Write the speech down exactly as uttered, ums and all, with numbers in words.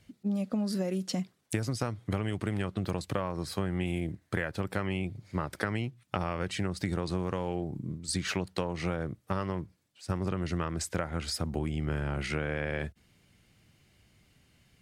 niekomu zveríte? Ja som sa veľmi úprimne o tomto rozprával so svojimi priateľkami, matkami a väčšinou z tých rozhovorov zišlo to, že áno, samozrejme, že máme strach a že sa bojíme a že